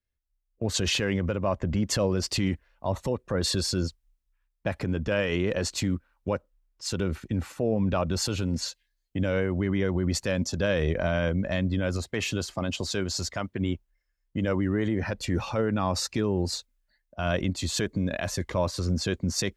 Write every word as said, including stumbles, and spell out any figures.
also sharing a bit about the detail as to our thought processes back in the day as to what sort of informed our decisions, you know, where we are, where we stand today. Um, and, you know, as a specialist financial services company, you know, we really had to hone our skills uh, into certain asset classes and certain sectors